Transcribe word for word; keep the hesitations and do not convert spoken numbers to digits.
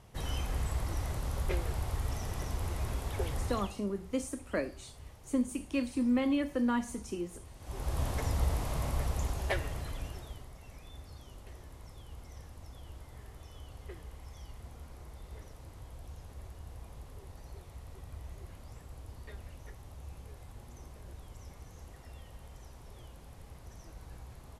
Starting with this approach, since it gives you many of the niceties